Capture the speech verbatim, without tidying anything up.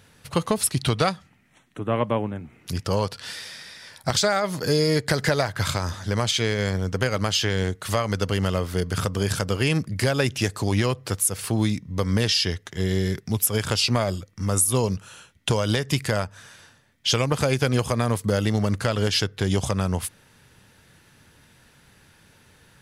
קרקובסקי, תודה. תודה רבה רונן. להתראות. עכשיו, כלכלה ככה, למה שנדבר על מה שכבר מדברים עליו בחדרי חדרים, גל ההתייקרויות הצפוי במשק, מוצרי חשמל, מזון, טואלטיקה. שלום לך איתן יוחננוף, בעלים ומנכ"ל רשת יוחננוף.